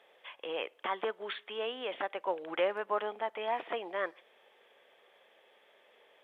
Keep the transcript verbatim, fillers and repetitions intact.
E, talde guztiei esateko gure borondatea zein dan.